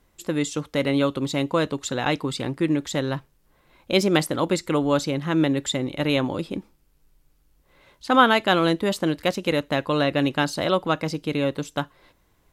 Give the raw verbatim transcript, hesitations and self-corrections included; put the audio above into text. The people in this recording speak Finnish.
ystävyyssuhteiden joutumiseen koetukselle aikuisiän kynnyksellä, ensimmäisten opiskeluvuosien hämmennykseen ja riemuihin. Samaan aikaan olen työstänyt käsikirjoittajakollegani kanssa elokuvakäsikirjoitusta,